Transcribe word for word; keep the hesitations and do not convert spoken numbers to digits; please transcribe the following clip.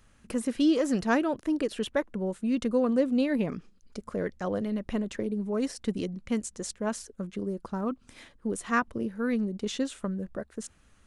Because if he isn't, I don't think it's respectable for you to go and live near him, declared Ellen in a penetrating voice, to the intense distress of Julia Cloud, who was happily hurrying the dishes from the breakfast.